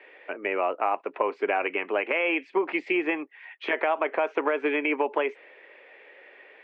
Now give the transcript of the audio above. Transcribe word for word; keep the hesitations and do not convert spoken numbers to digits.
Maybe I'll, I'll have to post it out again. Be like, hey, it's spooky season. Check out my custom Resident Evil place.